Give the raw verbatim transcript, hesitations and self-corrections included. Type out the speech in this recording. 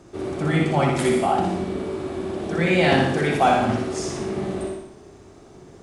three point three five. three and thirty-five hundredths.